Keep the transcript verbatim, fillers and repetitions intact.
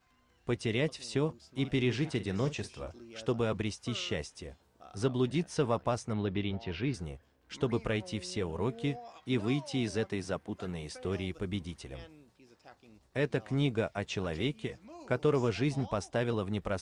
Потерять все и пережить одиночество, чтобы обрести счастье. Заблудиться в опасном лабиринте жизни, чтобы пройти все уроки и выйти из этой запутанной истории победителем. Это книга о человеке, которого жизнь поставила в непростую